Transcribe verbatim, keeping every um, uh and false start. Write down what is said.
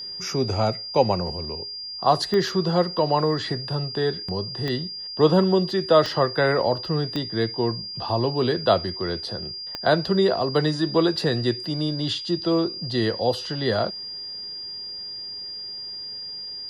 সুদহার কমানো হলো। আজকে সুদহার কমানোর সিদ্ধান্তের মধ্যেই প্রধানমন্ত্রী তার সরকারের অর্থনৈতিক রেকর্ড ভালো বলে দাবি করেছেন। অ্যান্থনি আলবানিজি বলেছেন যে তিনি নিশ্চিত যে অস্ট্রেলিয়া